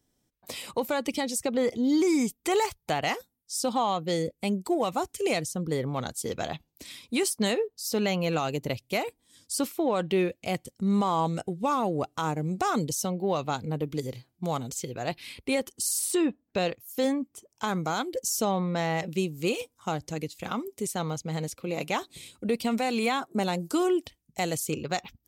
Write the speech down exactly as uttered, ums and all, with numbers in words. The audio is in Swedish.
Och för att det kanske ska bli lite lättare så har vi en gåva till er som blir månadsgivare. Just nu, så länge laget räcker, så får du ett Mom Wow-armband som gåva när du blir månadsgivare. Det är ett superfint armband som Vivi har tagit fram tillsammans med hennes kollega. Och du kan välja mellan guld eller silver.